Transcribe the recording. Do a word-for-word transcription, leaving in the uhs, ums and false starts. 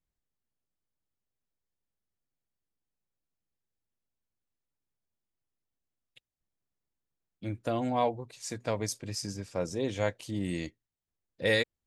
Então, algo que você talvez precise fazer, já que